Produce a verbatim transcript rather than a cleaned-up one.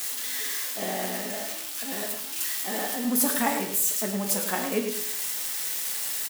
المتقاعد المتقاعد